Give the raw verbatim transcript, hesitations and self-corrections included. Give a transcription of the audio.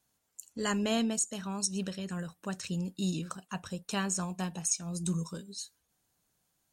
La même espérance vibrait dans leur poitrine ivre après quinze ans d'impatience douloureuse.